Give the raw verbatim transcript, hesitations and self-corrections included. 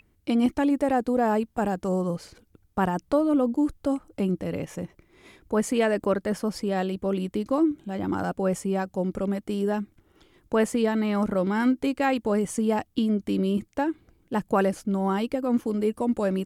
En esta literatura hay para todos, para todos los gustos e intereses. Poesía de corte social y político, la llamada poesía comprometida, poesía neorromántica y poesía intimista, las cuales no hay que confundir con poemi-